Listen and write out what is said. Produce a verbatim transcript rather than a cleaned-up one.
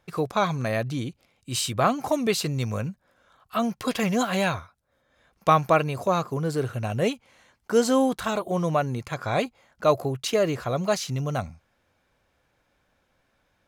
गारिखौ फाहामनाया दि इसिबां खम बेसेननिमोन, आं फोथायनो हाया! बाम्पारनि खहाखौ नोजोर होनानै गोजौथार अनुमाननि थाखाय गावखौ थियारि खालामगासिनोमोन आं।